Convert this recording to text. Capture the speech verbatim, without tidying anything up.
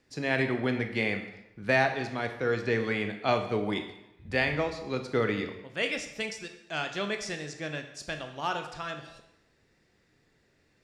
Cincinnati to win the game. That is my Thursday lean of the week. Dangles, let's go to you. Well, Vegas thinks that uh, Joe Mixon is going to spend a lot of time